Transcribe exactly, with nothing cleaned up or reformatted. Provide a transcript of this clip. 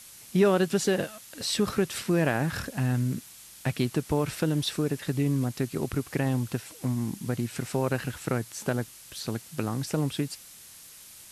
Ja, dit was 'n so groot voorreg. Um, ek het 'n paar films voor dit gedoen, maar toe ek die oproep kry om te om by die vervaardiger gevra het, stel ek sal ek belangstel om so iets